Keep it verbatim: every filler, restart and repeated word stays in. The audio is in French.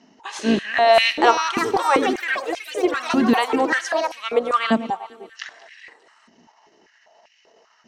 Mmh. Euh, alors, qu'est-ce qu'on va éviter le plus possible au niveau de l'alimentation pour améliorer la peau?